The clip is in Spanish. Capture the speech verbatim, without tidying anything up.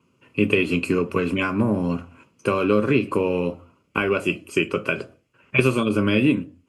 Y te dicen que, pues mi amor, todo lo rico, algo así, sí, total. Esos son los de Medellín.